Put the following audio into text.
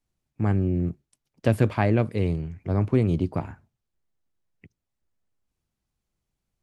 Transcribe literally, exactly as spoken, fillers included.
มันจะเซอร์ไพรส์เราเองเราต้องพูดอย่างนี้ดีกว่า